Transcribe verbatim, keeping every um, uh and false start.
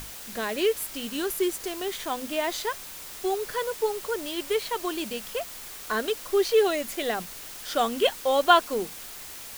গাড়ির স্টিরিও সিস্টেমের সঙ্গে আসা পুঙ্খানুপুঙ্খ নির্দেশাবলী দেখে আমি খুশি হয়েছিলাম, সঙ্গে অবাকও!